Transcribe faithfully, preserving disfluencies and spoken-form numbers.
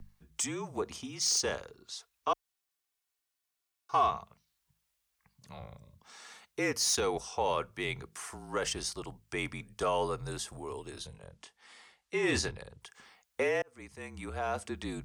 Do what he says. Huh. Oh, it's so hard being a precious little baby doll in this world, isn't it? Isn't it? Everything you have to do